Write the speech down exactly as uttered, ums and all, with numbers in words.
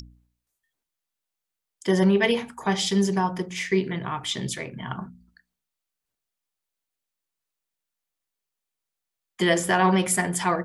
Does anybody have questions about the treatment options right now? Does that all make sense how we're